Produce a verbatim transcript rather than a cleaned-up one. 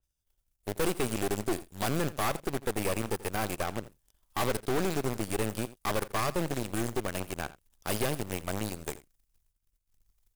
உபரிகையிலிருந்து மன்னன் பார்த்து விட்டதை அறிந்த தெனாலிராமன் அவர் தோளிலிருந்து இறங்கி அவர் பாதங்களில் வீழ்ந்து வணங்கினான். ஐயா, என்னை மன்னியுங்கள்.